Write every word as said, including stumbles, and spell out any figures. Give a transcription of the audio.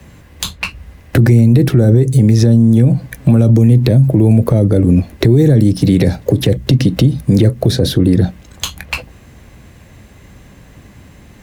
Tugende tulabe emizannyo mu Laboneta ku lw'omukaaga luno. Teweeraliikirira ku kya tikiti nja kusasulira.